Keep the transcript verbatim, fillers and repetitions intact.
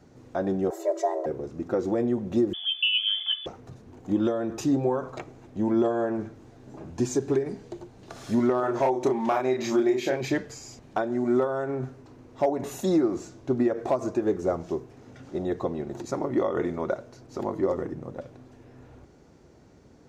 and in your future endeavors. Because when you give, you learn teamwork, you learn discipline, you learn how to manage relationships, and you learn how it feels to be a positive example in your community. Some of you already know that. Some of you already know that.